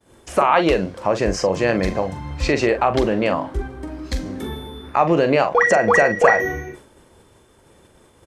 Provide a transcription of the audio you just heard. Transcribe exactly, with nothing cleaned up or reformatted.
傻眼，好险手现在没痛。谢谢阿布的尿，阿布的尿，赞赞赞。